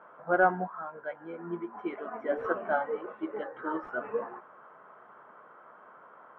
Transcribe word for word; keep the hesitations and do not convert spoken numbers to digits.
waramuhanganye n'ibitero bya Satani bidatuza.